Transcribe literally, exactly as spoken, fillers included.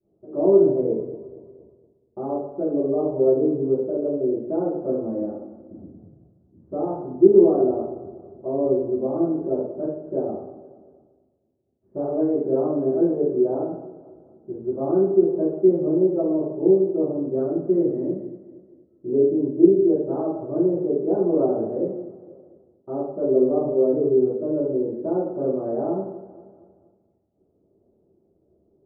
कौन है? आप सल्लल्लाहु अलैहि वसल्लम ने इरशाद फरमाया, साफ दिल वाला और जुबान का सच्चा। सहाबाए किराम ने अर्ज़ किया, जुबान के सच्चे होने का मफ़हूम तो हम जानते हैं, लेकिन दिल के साफ होने से क्या मुराद है? आप सल्लल्लाहु अलैहि वसल्लम ने इरशाद फरमाया,